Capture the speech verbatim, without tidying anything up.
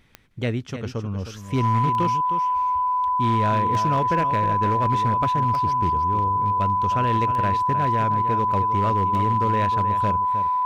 Ya he dicho que son unos cien minutos y uh, es una ópera que de luego a mí se me pasa en un suspiro. Yo en cuanto sale Electra a escena ya me quedo cautivado viéndole a esa mujer